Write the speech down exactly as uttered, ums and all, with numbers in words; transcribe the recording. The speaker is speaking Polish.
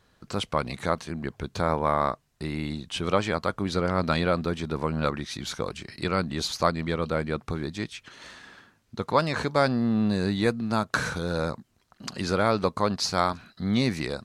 Też pani Katrin mnie pytała, i czy w razie ataku Izraela na Iran dojdzie do wojny na Bliskim Wschodzie? Iran jest w stanie miarodajnie odpowiedzieć? Dokładnie chyba jednak Izrael do końca nie wie,